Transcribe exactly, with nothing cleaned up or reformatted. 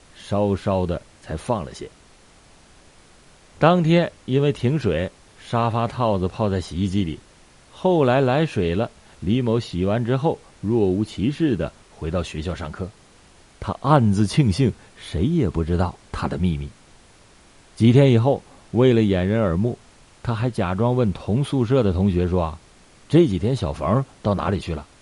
稍稍的才放了些。当天因为停水，沙发套子泡在洗衣机里，后来来水了，李某洗完之后若无其事的回到学校上课，他暗自庆幸谁也不知道他的秘密。几天以后，为了掩人耳目，他还假装问同宿舍的同学说啊，这几天小冯到哪里去了，